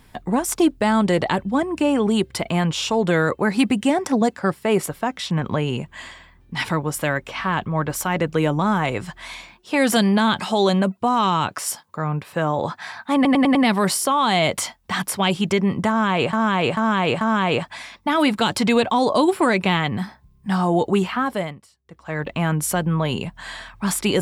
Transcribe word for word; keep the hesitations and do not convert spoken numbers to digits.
Rusty bounded at one gay leap to Anne's shoulder, where he began to lick her face affectionately. Never was there a cat more decidedly alive. "Here's a knothole in the box," groaned Phil. I n- n- never saw it. That's why he didn't die. Hi, hi, hi. Now we've got to do it all over again." "No, we haven't," declared Anne suddenly. "Rusty is